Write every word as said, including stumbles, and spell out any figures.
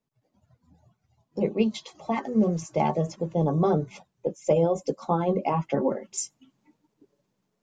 It reached platinum status within a month, but sales declined afterwards.